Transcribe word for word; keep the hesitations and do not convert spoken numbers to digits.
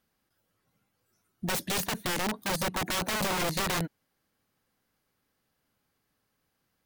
Després de fer-ho, els hipopòtams emergiren.